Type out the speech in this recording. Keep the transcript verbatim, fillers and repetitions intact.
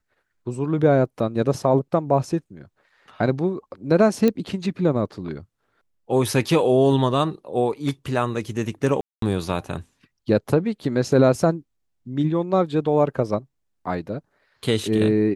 huzurlu bir hayattan ya da sağlıktan bahsetmiyor. Hani bu nedense hep ikinci plana atılıyor. Oysa ki o olmadan o ilk plandaki dedikleri olmuyor zaten. Ya tabii ki mesela sen milyonlarca dolar kazan ayda. Keşke.